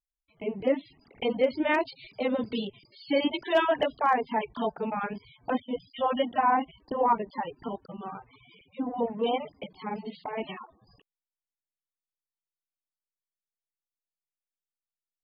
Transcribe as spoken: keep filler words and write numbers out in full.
In this in this match, it will be Cyndaquil, the Fire-type Pokemon, versus Totodile, the Water-type Pokemon. Who will win? It's time to find out.